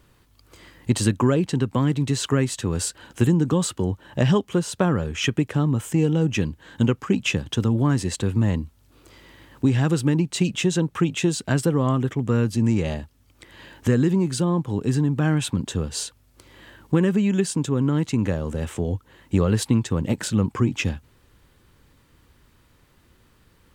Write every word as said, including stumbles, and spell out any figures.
It is a great and abiding disgrace to us that in the Gospel a helpless sparrow should become a theologian and a preacher to the wisest of men. We have as many teachers and preachers as there are little birds in the air. Their living example is an embarrassment to us. Whenever you listen to a nightingale, therefore, you are listening to an excellent preacher.